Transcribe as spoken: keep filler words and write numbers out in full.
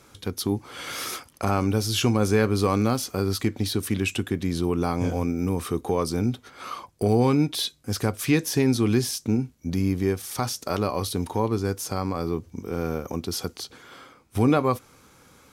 dazu. Ähm, das ist schon mal sehr besonders. Also es gibt nicht so viele Stücke, die so lang ja. und nur für Chor sind. Und es gab vierzehn Solisten, die wir fast alle aus dem Chor besetzt haben. Also äh, und es hat wunderbar